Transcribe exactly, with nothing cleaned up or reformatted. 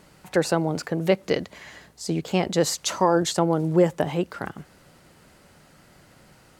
after someone's convicted. So you can't just charge someone with a hate crime.